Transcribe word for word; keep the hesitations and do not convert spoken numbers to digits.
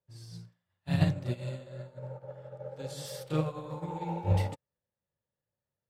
and in the story